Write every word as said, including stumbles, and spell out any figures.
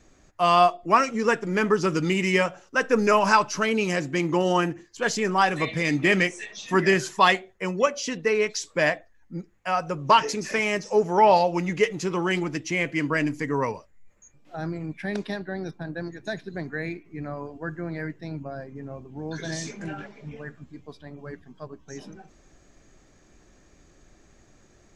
Uh, why don't you let the members of the media, let them know how training has been going, especially in light of a pandemic, for this fight, and what should they expect, uh, the boxing fans overall, when you get into the ring with the champion, Brandon Figueroa? I mean, training camp during this pandemic, it's actually been great. You know, we're doing everything by, you know, the rules and everything, staying away from people, staying away from public places.